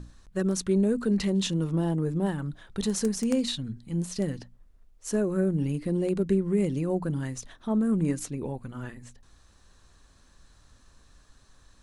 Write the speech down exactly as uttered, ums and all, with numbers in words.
There must be no contention of man with man, but association instead. So only can labour be really organised, harmoniously organised.